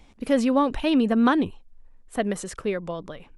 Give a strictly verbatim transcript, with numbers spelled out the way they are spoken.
"Because you won't pay me the money," said Missus Clear boldly.